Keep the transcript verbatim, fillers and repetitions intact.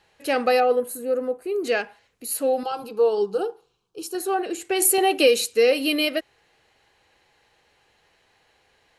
Bayağı olumsuz yorum okuyunca bir soğumam gibi oldu. İşte sonra üç beş sene geçti. Yeni eve